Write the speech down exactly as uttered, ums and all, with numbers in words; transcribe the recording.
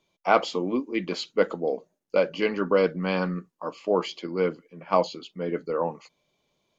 Absolutely despicable that gingerbread men are forced to live in houses made of their own flesh.